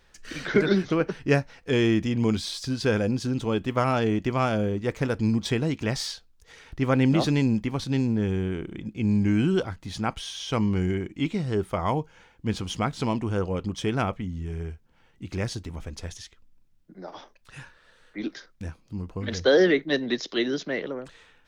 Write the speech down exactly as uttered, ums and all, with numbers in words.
Ja, øh, det er en måneds tid til halvanden siden, tror jeg. Det var, øh, det var øh, jeg kalder den Nutella i glas. Det var nemlig ja. sådan en, det var sådan en, øh, en, en nødeagtig snaps, som øh, ikke havde farve, men som smagte, som om du havde rørt Nutella op i, øh, i glasset. Det var fantastisk. Nå, vildt. Ja, det må vi prøve. Men det. Stadigvæk med den lidt sprittede smag, eller hvad?